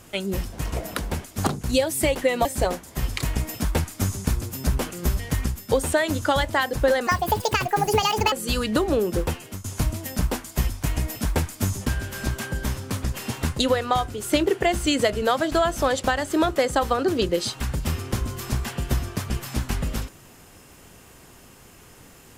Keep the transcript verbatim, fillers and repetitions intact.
E eu sei que é emoção. O sangue coletado pelo Hemodoc é certificado como um dos melhores do Brasil e do mundo. E o Hemop sempre precisa de novas doações para se manter salvando vidas.